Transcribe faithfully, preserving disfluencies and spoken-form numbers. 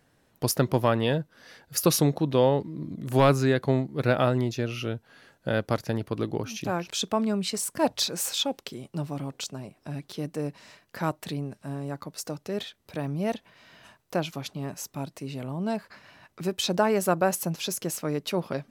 postępowanie w stosunku do władzy, jaką realnie dzierży Partia Niepodległości. Tak, przypomniał mi się sketch z szopki noworocznej, kiedy Katrin Jakobsdottir, premier, też właśnie z Partii Zielonych, wyprzedaje za bezcen wszystkie swoje ciuchy